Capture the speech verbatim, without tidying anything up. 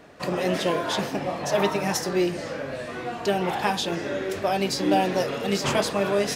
I'm in church, so everything has to be done with passion. But I need to learn that I need to trust my voice.